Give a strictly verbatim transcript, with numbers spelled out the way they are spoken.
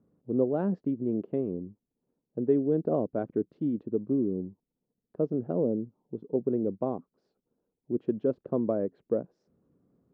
When the last evening came, and they went up after tea to the Blue Room, Cousin Helen was opening a box which had just come by express.